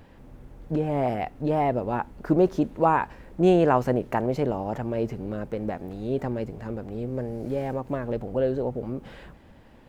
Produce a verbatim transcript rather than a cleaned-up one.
แย่แย่แบบว่าคือไม่คิดว่านี่เราสนิทกันไม่ใช่หรอทำไมถึงมาเป็นแบบนี้ทำไมถึงทำแบบนี้มันแย่มากๆเลยผมก็เลยรู้สึกว่าผม